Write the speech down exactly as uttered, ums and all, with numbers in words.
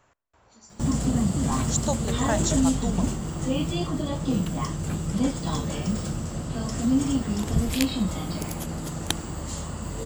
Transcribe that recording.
Что, блядь, раньше подумал?